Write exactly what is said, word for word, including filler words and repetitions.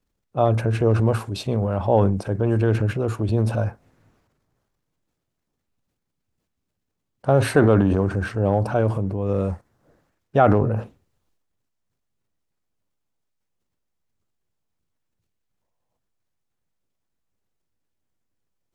啊，城市有什么属性，然后你再根据这个城市的属性猜。它是个旅游城市，然后它有很多的亚洲人。